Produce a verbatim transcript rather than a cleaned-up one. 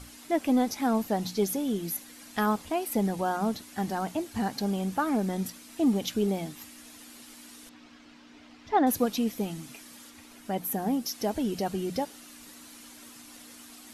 looking at health and disease, our place in the world and our impact on the environment in which we live. Tell us what you think. Website w w w